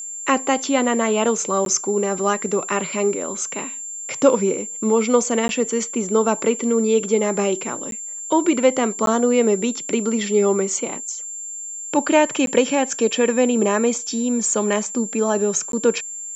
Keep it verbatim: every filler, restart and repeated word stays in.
A Tatiana na Jaroslavskú na vlak do Archangelska. Kto vie, možno sa naše cesty znova pretnú niekde na Bajkale. Obidve tam plánujeme byť približne o mesiac. Po krátkej prechádzke Červeným námestím som nastúpila do skutočného